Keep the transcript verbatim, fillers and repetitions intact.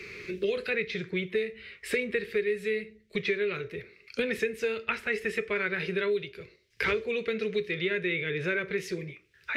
în oricare circuite să interfereze cu celelalte. În esență, asta este separarea hidraulică. Calculul pentru butelia de egalizare a presiunii.